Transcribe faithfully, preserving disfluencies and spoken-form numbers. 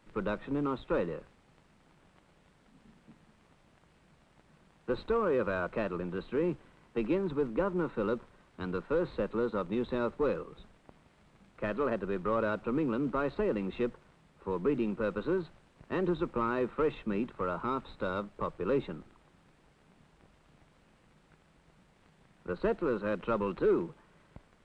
production in Australia. The story of our cattle industry begins with Governor Phillip and the first settlers of New South Wales. Cattle had to be brought out from England by sailing ship for breeding purposes and to supply fresh meat for a half-starved population. The settlers had trouble too.